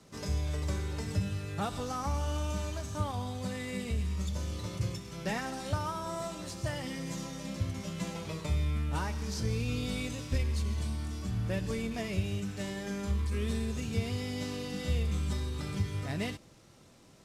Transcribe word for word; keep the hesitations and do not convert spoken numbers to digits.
Up along the hallway, down along the stairs, I can see the picture that we made down through the years. And it